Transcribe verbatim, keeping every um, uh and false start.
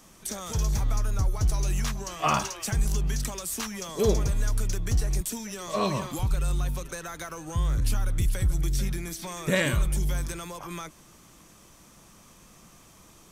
Pull up, hop out and I watch all of you run. Ah. Chinese little bitch call her Soo Young. Now cause the bitch acting too young. Oh. Walk of the life, fuck that I gotta run. Try to be faithful, but cheating is fun. Damn. I'm too fast, then I'm up in my